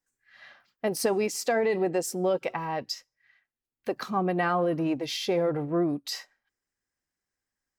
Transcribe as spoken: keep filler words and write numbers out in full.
And so we started with this look at the commonality, the shared root